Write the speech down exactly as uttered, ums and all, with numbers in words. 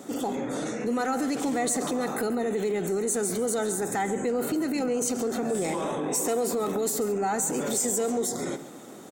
Bom, numa roda de conversa aqui na Câmara de Vereadores, às duas horas da tarde, pelo fim da violência contra a mulher. Estamos no agosto lilás e precisamos